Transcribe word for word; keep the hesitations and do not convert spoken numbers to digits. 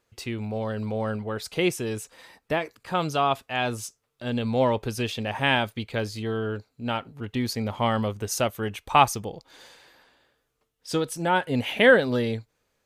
to more and more and worse cases, that comes off as an immoral position to have because you're not reducing the harm of the suffrage possible. So it's not inherently